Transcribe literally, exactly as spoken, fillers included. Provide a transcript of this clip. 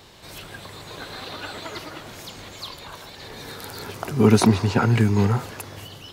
Du würdest mich nicht anlügen, oder?